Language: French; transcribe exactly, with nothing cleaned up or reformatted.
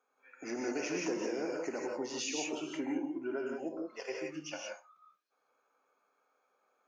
Je me réjouis d'ailleurs que la proposition soit soutenue au-delà du groupe Les Républicains.